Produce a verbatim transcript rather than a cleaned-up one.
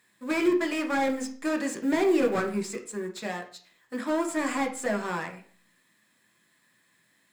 Really believe I am as good as many a one who sits in the church and holds her head so high.